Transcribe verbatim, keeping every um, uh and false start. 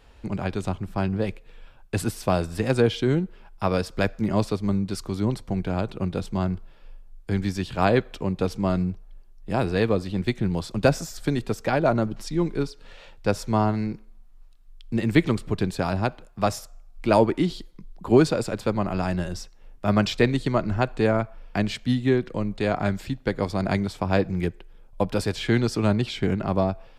und alte Sachen fallen weg. Es ist zwar sehr, sehr schön, aber es bleibt nie aus, dass man Diskussionspunkte hat und dass man irgendwie sich reibt und dass man ja selber sich entwickeln muss. Und das ist, finde ich, das Geile an einer Beziehung ist, dass man ein Entwicklungspotenzial hat, was, glaube ich, größer ist, als wenn man alleine ist. Weil man ständig jemanden hat, der einen spiegelt und der einem Feedback auf sein eigenes Verhalten gibt. Ob das jetzt schön ist oder nicht schön, aber